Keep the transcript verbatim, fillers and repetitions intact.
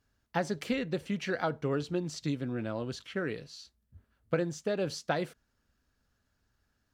As a kid, the future outdoorsman Steven Rinella was curious. But instead of stifling